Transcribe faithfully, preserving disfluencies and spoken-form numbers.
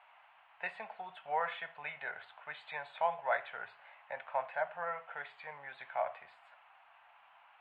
This includes worship leaders, Christian songwriters, and contemporary Christian music artists.